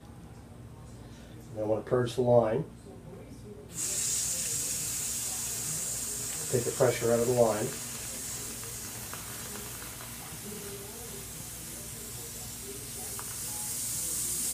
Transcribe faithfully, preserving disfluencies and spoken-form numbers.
And I want to purge the line. Take the pressure out of the line.